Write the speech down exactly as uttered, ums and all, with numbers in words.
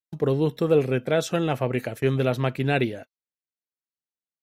producto del retraso en la fabricación de las maquinarias.